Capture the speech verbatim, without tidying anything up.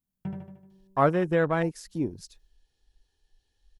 Are they thereby excused?